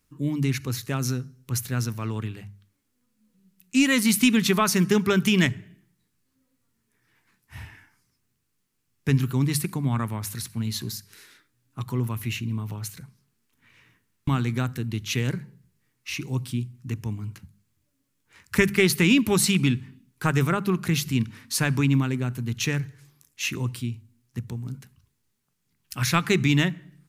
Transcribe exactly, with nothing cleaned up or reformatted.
unde își păstrează, păstrează valorile. Irezistibil ceva se întâmplă în tine. Pentru că unde este comoara voastră, spune Iisus, acolo va fi și inima voastră. Inima legată de cer și ochii de pământ. Cred că este imposibil ca adevăratul creștin să aibă inima legată de cer și ochii de pământ. Așa că e bine